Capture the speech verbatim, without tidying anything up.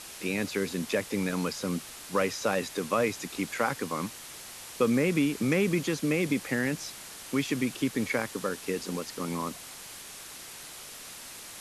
The answer is injecting them with some rice-sized device to keep track of them. But maybe, maybe, just maybe, parents, we should be keeping track of our kids and what's going on.